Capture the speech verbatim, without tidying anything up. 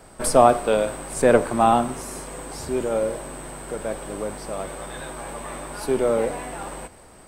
Website, the set of commands, sudo, go back to the website, sudo